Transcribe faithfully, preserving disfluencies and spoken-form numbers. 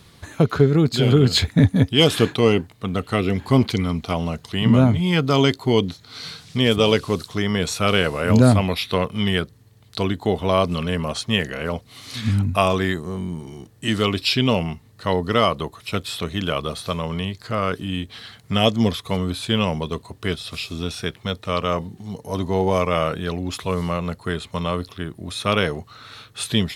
Ako je vruće, da, vruće. Jeste, to je, da kažem, kontinentalna klima. Da. Nije daleko od, nije daleko od klime Sarajeva, jel? Samo što nije toliko hladno, nema snijega, jel? Mm. Ali um, i veličinom kao grad oko četiristo hiljada stanovnika i nadmorskom visinom od oko petsto šezdeset metara odgovara jel, uslovima na koje smo navikli u Sarajevu. S tim